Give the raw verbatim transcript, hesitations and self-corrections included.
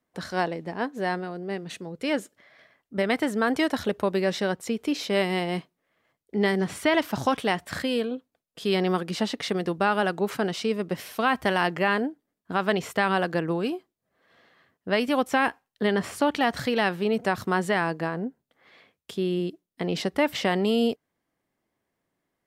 אחרי הלידה, זה היה מאוד משמעותי, אז באמת הזמנתי אותך לפה, בגלל שרציתי שננסה לפחות להתחיל, כי אני מרגישה שכשמדובר על הגוף הנשי, ובפרט על האגן, רב הנסתר על הגלוי, והייתי רוצה לנסות להתחיל להבין איתך מה זה האגן, כי אני אשתף שאני